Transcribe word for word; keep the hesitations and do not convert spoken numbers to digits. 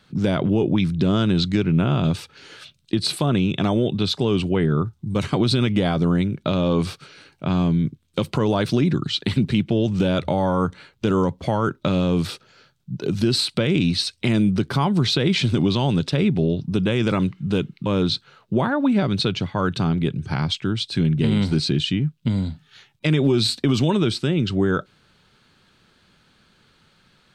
that what we've done is good enough. It's funny, and I won't disclose where, but I was in a gathering of um, of pro-life leaders and people that are that are a part of this space. And the conversation that was on the table the day that I'm that was, why are we having such a hard time getting pastors to engage mm. this issue? Mm. And it was it was one of those things where